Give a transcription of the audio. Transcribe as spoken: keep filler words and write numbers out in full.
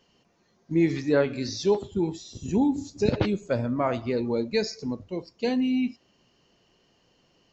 Mi bdiɣ gezzuɣ tuzuft i fehmeɣ gar urgaz d tmeṭṭut kan i yi-t-id-yeǧǧan.